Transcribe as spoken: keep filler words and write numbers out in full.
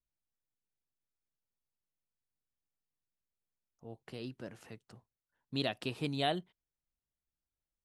Ok, perfecto. Mira, qué genial.